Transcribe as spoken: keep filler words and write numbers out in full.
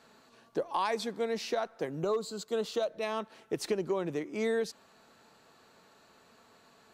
Their eyes are going to shut, their nose is going to shut down, it's going to go into their ears.